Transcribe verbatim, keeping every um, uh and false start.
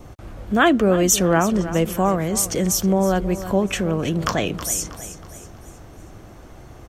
Nybro is surrounded by forest and small agricultural enclaves.